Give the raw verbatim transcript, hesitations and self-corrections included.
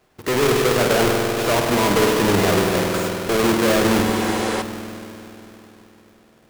Dann würde ich sagen, dann starten wir am besten in Halifax. Und, ähm,